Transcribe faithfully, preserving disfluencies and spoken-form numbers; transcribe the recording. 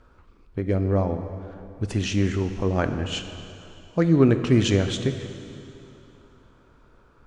began Raoul with his usual politeness. "Are you an ecclesiastic?"